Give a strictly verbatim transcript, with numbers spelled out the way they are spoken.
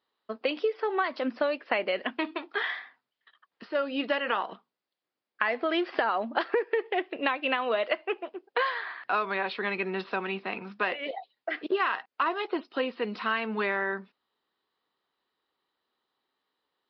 Well, thank you so much. I'm so excited. So you've done it all? I believe so. Knocking on wood. Oh my gosh, we're going to get into so many things. But yeah, I'm at this place in time where